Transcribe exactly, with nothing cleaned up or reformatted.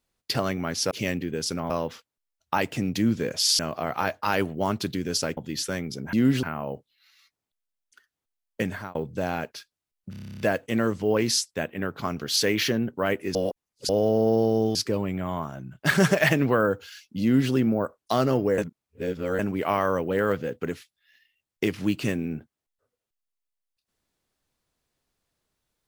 telling myself I can do this and all, I can do this, you know, or I, I want to do this, I all these things. And usually how, and how that, that inner voice, that inner conversation, right, is all, all going on. And we're usually more unaware of it, and we are aware of it. But if, if we can